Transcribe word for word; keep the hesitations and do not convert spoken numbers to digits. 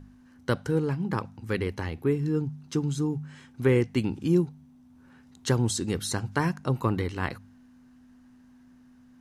Tập thơ lắng đọng về đề tài quê hương, trung du, về tình yêu. Trong sự nghiệp sáng tác, ông còn để lại